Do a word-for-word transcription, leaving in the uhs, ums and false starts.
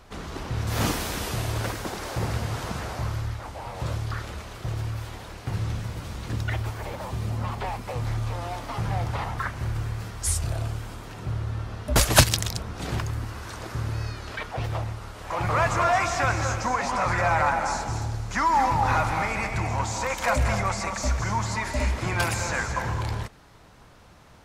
Congratulations, True Estaviarans! You have made it to Jose Castillo's exclusive inner circle.